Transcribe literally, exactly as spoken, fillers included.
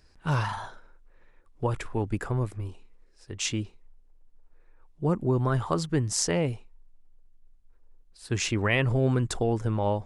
"Ah, what will become of me?" said she. "What will my husband say?" So she ran home and told him all.